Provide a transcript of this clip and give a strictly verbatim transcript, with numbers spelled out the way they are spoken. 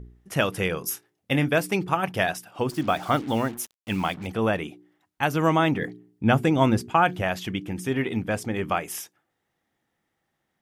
Telltales, an investing podcast hosted by Hunt Lawrence and Mike Nicoletti. As a reminder, nothing on this podcast should be considered investment advice.